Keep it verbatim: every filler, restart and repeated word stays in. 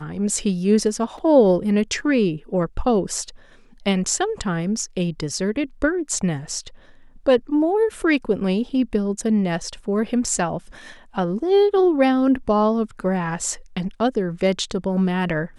Sometimes he uses a hole in a tree or post, and sometimes a deserted bird's nest. But more frequently he builds a nest for himself, a little round ball of grass and other vegetable matter.